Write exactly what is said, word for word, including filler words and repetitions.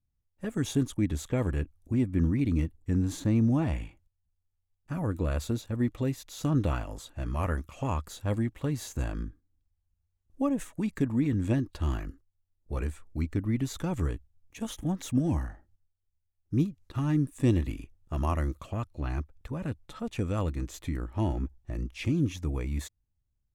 Ever since we discovered it, we have been reading it in the same way. Hourglasses have replaced sundials, and modern clocks have replaced them. What if we could reinvent time? What if we could rediscover it just once more? Meet Timefinity, a modern clock lamp to add a touch of elegance to your home and change the way you